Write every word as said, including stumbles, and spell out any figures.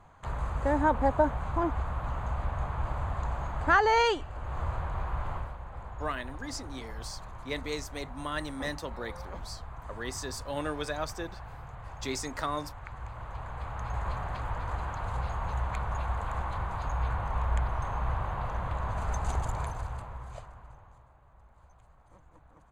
Go help Pepper. Come on. Callie! Brian, in recent years, the N B A's made monumental breakthroughs. A racist owner was ousted. Jason Collins...